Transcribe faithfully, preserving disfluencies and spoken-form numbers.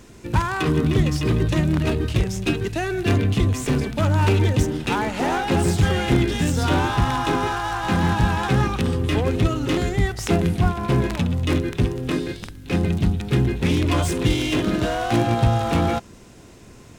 I miss your tender kiss. Your tender kiss is what I miss. I have a strange desire for your lips of fire. We must be in love.